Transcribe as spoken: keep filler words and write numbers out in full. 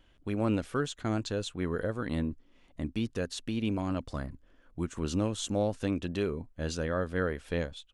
We won the first contest we were ever in and beat that speedy monoplane, which was no small thing to do, as they are very fast.